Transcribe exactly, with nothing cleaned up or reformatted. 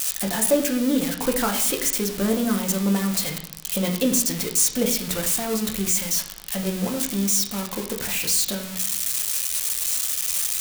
and as they drew near, Quickeye fixed his burning eyes on the mountain. In an instant it split into a thousand pieces, and in one of these sparkled the precious stone.